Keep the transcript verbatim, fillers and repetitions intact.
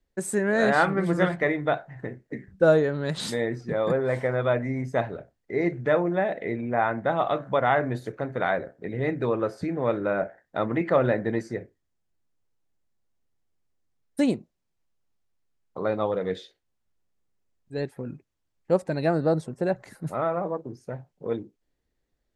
بس يا ماشي، عم مفيش المسامح مشكلة. كريم بقى. طيب ماشي. ماشي، اقول لك انا بقى دي سهله. ايه الدوله اللي عندها اكبر عدد من السكان في العالم؟ الهند ولا الصين ولا امريكا ولا اندونيسيا؟ طين. الله ينور يا باشا. زي الفل. شفت انا جامد بقى، مش قلت لك؟ اه لا برضه مش سهل، قول لي.